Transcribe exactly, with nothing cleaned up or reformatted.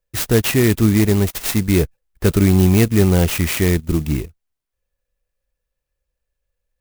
источает уверенность в себе, которую немедленно ощущают другие.